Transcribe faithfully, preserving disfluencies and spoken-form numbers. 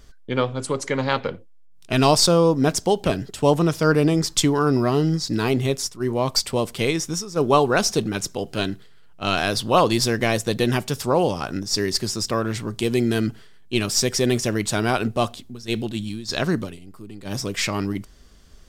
you know, that's what's going to happen. And also Mets bullpen, twelve and a third innings, two earned runs, nine hits, three walks, twelve Ks. This is a well-rested Mets bullpen uh, as well. These are guys that didn't have to throw a lot in the series because the starters were giving them, you know, six innings every time out, and Buck was able to use everybody, including guys like Sean Reed.